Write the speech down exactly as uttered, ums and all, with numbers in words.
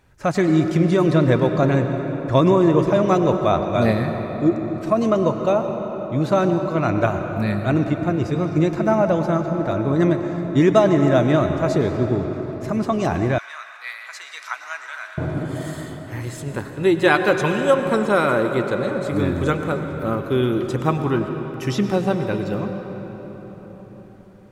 사실 이 김지영 전 대법관을 변호인으로 사용한 것과 네. 선임한 것과 유사한 효과가 난다라는 네. 비판이 있어요. 그건 굉장히 타당하다고 생각합니다. 왜냐하면 일반인이라면 사실 그리고 삼성이 아니라면 사실 이게 가능한 일은 아니에요. 알겠습니다. 근데 이제 아까 정준영 판사 얘기했잖아요. 지금 네. 부장판 어, 그 재판부를 주심 판사입니다, 그죠?